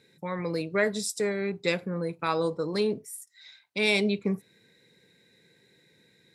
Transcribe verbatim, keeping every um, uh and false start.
formally register, definitely follow the links, and you can